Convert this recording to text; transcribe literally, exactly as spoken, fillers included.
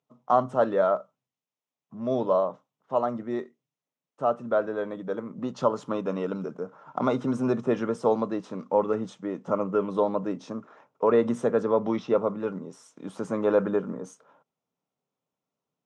Antalya, Muğla falan gibi tatil beldelerine gidelim, bir çalışmayı deneyelim dedi. Ama ikimizin de bir tecrübesi olmadığı için, orada hiçbir tanıdığımız olmadığı için oraya gitsek acaba bu işi yapabilir miyiz? Üstesinden gelebilir miyiz?